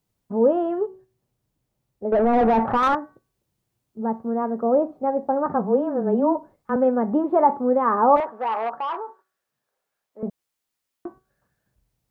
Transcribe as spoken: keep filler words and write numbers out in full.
קבועים, לדבר לדעתך, בתמונה המקורית, שני המספרים הקבועים הם היו הממדים של התמונה, האורך והרוחב.